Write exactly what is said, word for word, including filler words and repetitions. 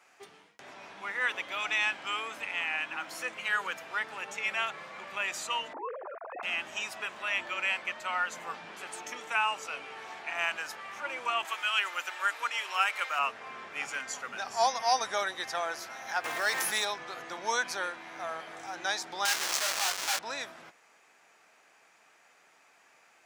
We're here at the Godin booth, and I'm sitting here with Rick Latina, who plays soul, and he's been playing Godin guitars for since two thousand, and is pretty well familiar with them. Rick, what do you like about these instruments? Now, all, all the Godin guitars have a great feel. The, the woods are, are a nice blend and stuff. I, I believe